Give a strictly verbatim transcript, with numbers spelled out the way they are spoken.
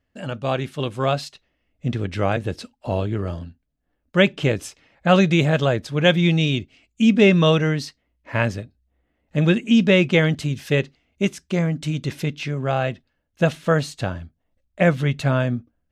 and a body full of rust into a drive that's all your own. Brake kits, L E D headlights, whatever you need, eBay Motors has it. And with eBay Guaranteed Fit, it's guaranteed to fit your ride the first time, every time,